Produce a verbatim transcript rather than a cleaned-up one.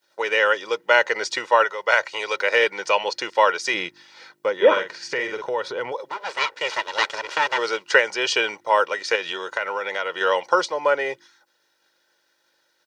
way there. You look back and it's too far to go back, and you look ahead and it's almost too far to see. But you're yeah. like, stay the course. And what, what was that piece of it like? I'm sure there was a transition part. Like you said, you were kind of running out of your own personal money.